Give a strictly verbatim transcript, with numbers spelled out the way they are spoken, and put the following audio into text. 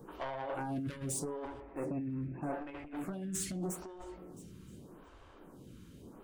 uh, and also I can have many friends from the school.